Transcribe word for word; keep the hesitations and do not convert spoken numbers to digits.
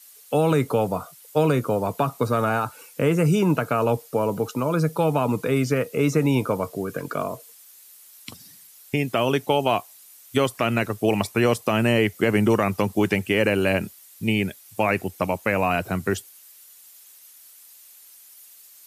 oli kova, oli kova, pakko sanoa. Ja ei se hintakaan loppujen lopuksi, no oli se kova, mutta ei se, ei se niin kova kuitenkaan ole. Hinta oli kova jostain näkökulmasta, jostain ei. Kevin Durant on kuitenkin edelleen niin vaikuttava pelaaja, että hän pystyy